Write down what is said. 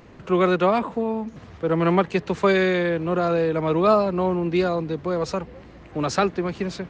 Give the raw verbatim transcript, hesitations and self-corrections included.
nuestro lugar de trabajo, pero menos mal que esto fue en hora de la madrugada, no en un día donde puede pasar un asalto, imagínense.